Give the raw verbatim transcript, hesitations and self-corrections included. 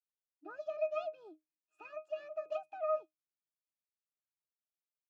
ロイヤルネイビー、サーチ&デストロイ。